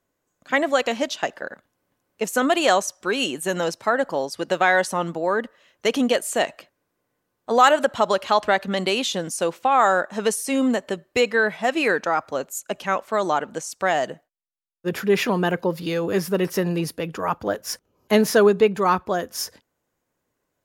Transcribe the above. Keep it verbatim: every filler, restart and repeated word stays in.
kind of like a hitchhiker. If somebody else breathes in those particles with the virus on board, they can get sick. A lot of the public health recommendations so far have assumed that the bigger, heavier droplets account for a lot of the spread. The traditional medical view is that it's in these big droplets. And so with big droplets,